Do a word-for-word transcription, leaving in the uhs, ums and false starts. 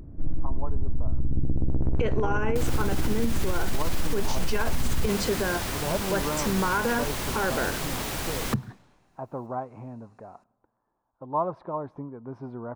On what is it about? It lies on a peninsula which juts into the Waitemata Harbor. At the right hand of God. A lot of scholars think that this is a reference